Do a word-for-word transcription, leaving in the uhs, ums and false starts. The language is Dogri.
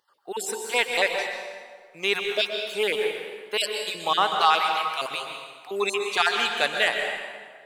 उसके ढक निरपक्ष ते ईमानदारी दी कमी पूरी चाली कन्नै